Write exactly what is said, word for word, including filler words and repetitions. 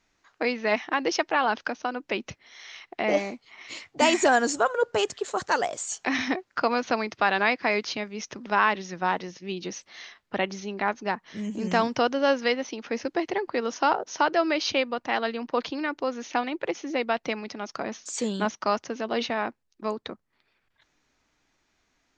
Pois é. Ah, deixa pra lá, fica só no peito. É, Dez anos, vamos no peito que fortalece. como eu sou muito paranoica, eu tinha visto vários e vários vídeos pra desengasgar. Uhum. Então, todas as vezes, assim, foi super tranquilo. Só, só de eu mexer e botar ela ali um pouquinho na posição, nem precisei bater muito nas costas, Sim. nas costas, ela já voltou.